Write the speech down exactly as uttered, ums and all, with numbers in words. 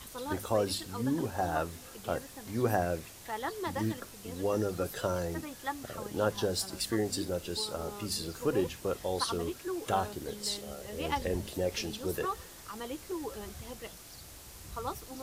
because you have uh, you have unique, one of a kind, uh, not just experiences, not just uh, pieces of footage, but also documents uh, and, and connections with it.